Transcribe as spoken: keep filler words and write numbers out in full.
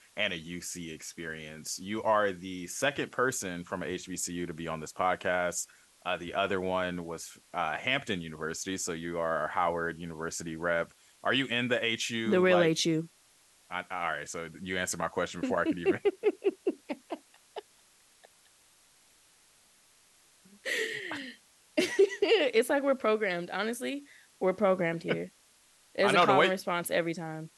and a U C experience. You are the second person from a H B C U to be on this podcast. Uh, the other one was uh, Hampton University, so you are our Howard University rep. Are you in the H U? The real like, H U. I, all right, so you answered my question before I could even. It's like we're programmed. Honestly, we're programmed here. There's a common response every time.